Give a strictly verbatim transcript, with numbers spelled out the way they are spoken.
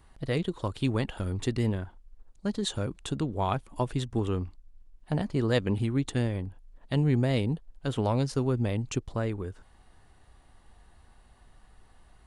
At eight o'clock he went home to dinner, let us hope to the wife of his bosom, and at eleven he returned, and remained as long as there were men to play with.